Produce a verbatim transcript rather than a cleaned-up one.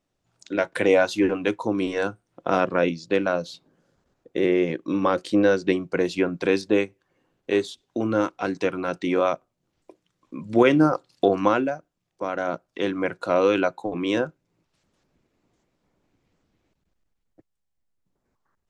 la creación de comida a raíz de las eh, máquinas de impresión tres D es una alternativa buena o mala para el mercado de la comida?